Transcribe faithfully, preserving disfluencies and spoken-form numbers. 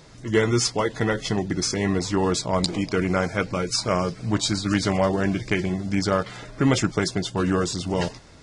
Again, this white connection will be the same as yours on the E thirty-nine headlights, uh, which is the reason why we're indicating these are pretty much replacements for yours as well.